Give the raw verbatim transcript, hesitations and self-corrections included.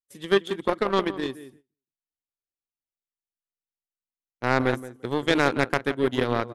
Se divertido, qual que é o nome desse? Ah, mas eu vou ver na, na categoria lá.